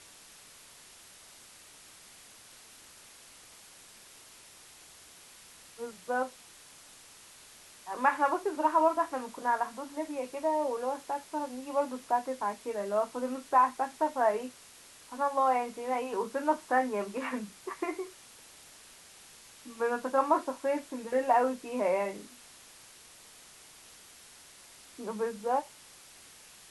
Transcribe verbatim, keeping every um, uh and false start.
بالظبط. ما احنا بصي بصراحة برضه احنا بنكون على حدود ليبيا كده، واللي هو الساعة تسعة بنيجي برضه الساعة تسعة كده، اللي هو فاضل نص ساعة الساعة تسعة فايه. سبحان الله، يعني تلاقينا ايه وصلنا في ثانية بجد. بنتقمص شخصية سندريلا قوي فيها يعني. بالظبط.